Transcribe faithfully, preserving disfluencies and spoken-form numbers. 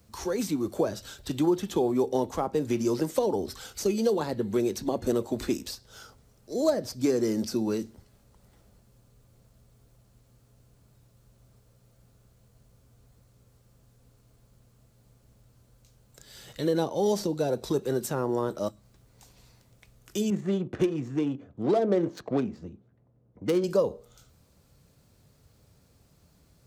crazy request to do a tutorial on cropping videos and photos. So you know I had to bring it to my Pinnacle peeps. Let's get into it. And then I also got a clip in the timeline of easy peasy lemon squeezy. There you go.